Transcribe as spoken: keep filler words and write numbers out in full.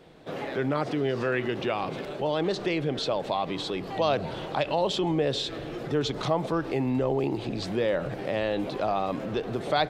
They're not doing a very good job. Well, I miss Dave himself, obviously, but I also miss, there's a comfort in knowing he's there. And um, the, the fact